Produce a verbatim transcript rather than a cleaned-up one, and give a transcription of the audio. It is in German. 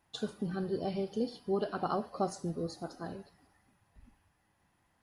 Schriftenhandel erhältlich, wurde aber auch kostenlos verteilt.